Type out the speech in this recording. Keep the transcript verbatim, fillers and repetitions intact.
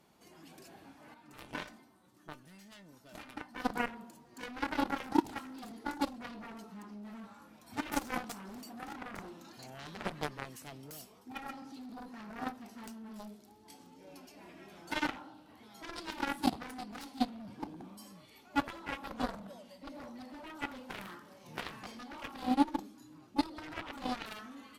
ปั่นให้แห้งใส่กันด้วยมาลองชิมดูค่ะว่าจะทำอะไรถ้ามีอะไรเสร็จมาเสร็จไม่กินก็ต้องเอาไปบ่มไปบ่มแล้วก็ต้องเอาไปตากแล้วก็เอาไปนึ่งนึ่งแล้วก็เอาไปล้าง